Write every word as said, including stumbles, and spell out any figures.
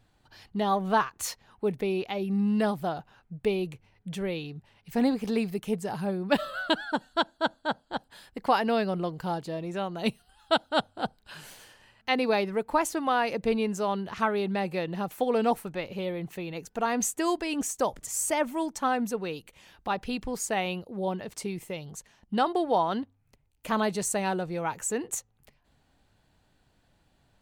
Now that would be another big dream. If only we could leave the kids at home. They're quite annoying on long car journeys, aren't they? Anyway, the requests for my opinions on Harry and Meghan have fallen off a bit here in Phoenix, but I am still being stopped several times a week by people saying one of two things. Number one, can I just say I love your accent?